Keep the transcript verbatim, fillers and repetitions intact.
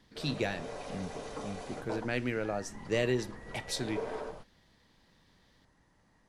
key game, because it made me realize that is absolute